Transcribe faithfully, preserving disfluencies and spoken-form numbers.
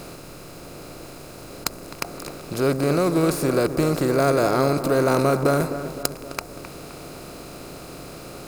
Dzodonugo si le pinki la le aŋutrɔe la megbe.